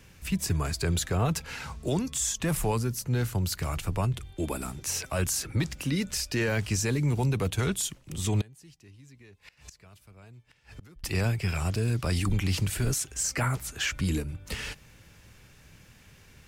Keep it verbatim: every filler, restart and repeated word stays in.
Vizemeister im Skat und der Vorsitzende vom Skatverband Oberland. Als Mitglied der Geselligen Runde Bad Tölz, so nennt sich der hiesige Skatverein, wirbt er gerade bei Jugendlichen fürs Skatspielen.